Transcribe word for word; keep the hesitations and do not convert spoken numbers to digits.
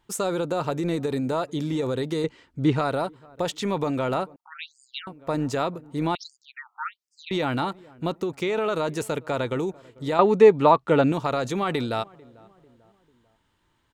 ಸಾವಿರದ ಹದಿನೈದರಿಂದ ಇಲ್ಲಿಯವರೆಗೆ ಬಿಹಾರ, ಪಶ್ಚಿಮ ಬಂಗಾಳ, ಪಂಜಾಬ್, ಹರಿಯಾಣ ಮತ್ತು ಕೇರಳ ರಾಜ್ಯ ಸರ್ಕಾರಗಳು ಯಾವುದೇ ಬ್ಲಾಕ್ಗಳನ್ನು ಹರಾಜು ಮಾಡಿಲ್ಲ.